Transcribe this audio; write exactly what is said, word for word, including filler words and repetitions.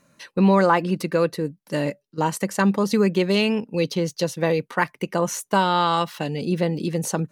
we're more likely to go to the last examples you were giving, which is just very practical stuff and even even some